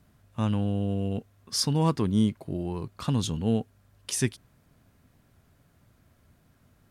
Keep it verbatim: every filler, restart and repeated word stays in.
あのー、その後にこう彼女の奇跡